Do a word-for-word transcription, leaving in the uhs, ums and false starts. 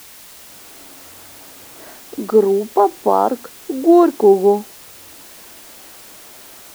группа парк горького